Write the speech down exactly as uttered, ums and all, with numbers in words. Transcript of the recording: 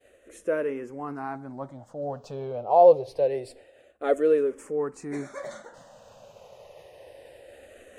study is one that I've been looking forward to, and all of the studies I've really looked forward to.